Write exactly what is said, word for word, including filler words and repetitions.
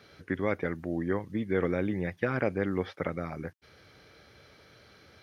Abituati al buio, videro la linea chiara dello stradale.